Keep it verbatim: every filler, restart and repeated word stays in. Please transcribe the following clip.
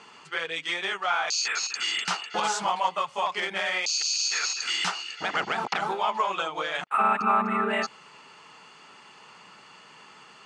Better get it right. What's my motherfucking name? Who I'm rolling with?